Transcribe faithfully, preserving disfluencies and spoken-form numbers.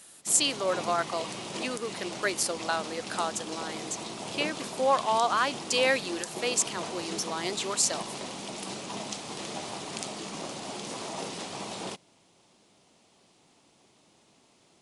See, Lord of Arkle, you who can prate so loudly of cods and lions, here before all I dare you to face Count William's lions yourself.